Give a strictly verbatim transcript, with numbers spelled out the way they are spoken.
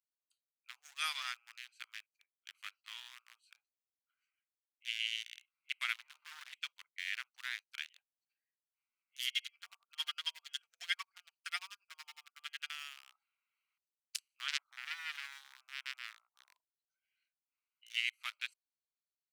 no jugaban armoniosamente, le faltó, no sé. Y, y para mí no es favorito porque eran puras estrellas. Y no, no, no, el juego que mostraban no, no era, no era fluido, no era nada, no. Y faltó